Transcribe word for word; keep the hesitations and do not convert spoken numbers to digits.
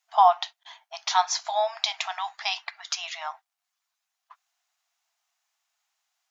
pod, it transformed into an opaque material.